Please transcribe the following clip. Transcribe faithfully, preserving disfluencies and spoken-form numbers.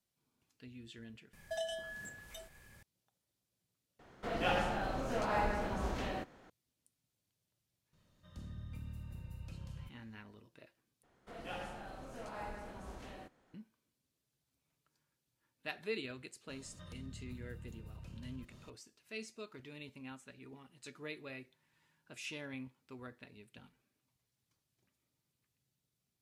the user interface. Pan that a little bit. That video gets placed into your video album. Then you can post it to Facebook or do anything else that you want. It's a great way of sharing the work that you've done.